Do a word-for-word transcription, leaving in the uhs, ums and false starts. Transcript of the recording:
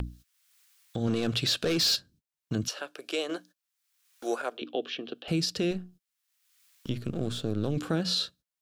on the empty space, and then tap again. We'll have the option to paste here. You can also long press